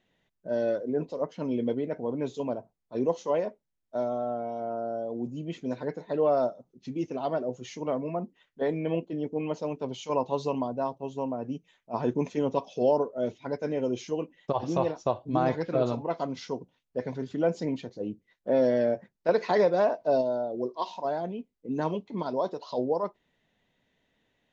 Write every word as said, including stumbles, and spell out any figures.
آه الانتر اكشن اللي ما بينك وما بين الزملاء هيروح شويه. آه ودي مش من الحاجات الحلوه في بيئه العمل او في الشغل عموما، لان ممكن يكون مثلا وانت في الشغل هتهزر مع ده هتهزر مع دي، آه هيكون في نطاق حوار آه في حاجه تانيه غير الشغل. صح فدي من صح ال- صح، دي من معاك الحاجات اللي فعلا. بتصبرك عن الشغل، لكن في الفريلانسنج مش هتلاقيه. آه تالت حاجه بقى، آه والاحرى يعني انها ممكن مع الوقت تحورك